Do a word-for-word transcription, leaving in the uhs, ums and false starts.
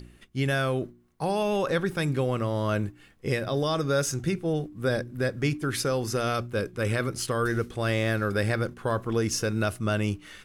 you know, all everything going on, and a lot of us and people that that beat themselves up that they haven't started a plan or they haven't properly set enough money